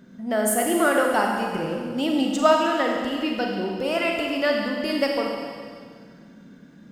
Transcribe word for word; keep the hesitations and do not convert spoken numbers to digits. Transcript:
ನ ಸರಿ ಮಾಡೋಕ್ಕಾಗ್ದಿದ್ರೆ ನೀವು ನಿಜವಾಗ್ಲೂ ನನ್ನ ಟಿವಿ ಬದಲು ಬೇರೆ ಟಿವಿನ ದುಡ್ಡಿಲ್ದೆ ಕೊಡ್